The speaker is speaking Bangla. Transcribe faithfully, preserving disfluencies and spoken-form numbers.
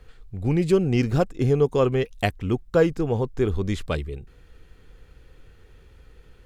গুণিজন নির্ঘাত এহেন কর্মে এক লুক্কায়িত মহত্ত্বের হদিশ পাইবেন